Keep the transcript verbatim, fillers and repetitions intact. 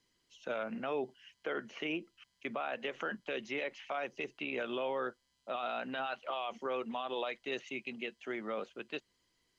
uh, no third seat. If you buy a different uh, G X five fifty, a lower, uh, not off-road model like this, you can get three rows. But this